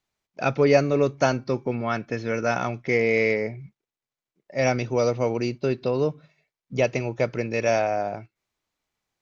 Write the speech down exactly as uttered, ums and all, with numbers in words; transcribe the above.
apoyándolo tanto como antes, ¿verdad? Aunque era mi jugador favorito y todo, ya tengo que aprender a,